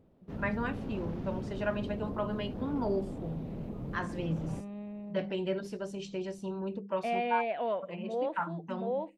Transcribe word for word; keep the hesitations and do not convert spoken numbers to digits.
mas não é fio. Então, você geralmente vai ter um problema aí com mofo, às vezes. Hum. Dependendo se você esteja, assim, muito próximo da É, ó, água, é respeitável. mofo, Então, mofo,